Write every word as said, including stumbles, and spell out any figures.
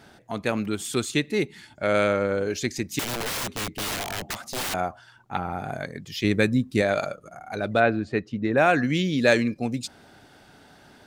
en termes de société. Euh, je sais que c'est Thierry qui, qui est en partie à, à, chez Evadic qui est à, à la base de cette idée-là. Lui, il a une conviction